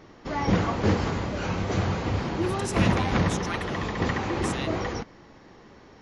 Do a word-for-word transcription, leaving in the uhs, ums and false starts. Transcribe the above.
If this heavy strike hard, he said.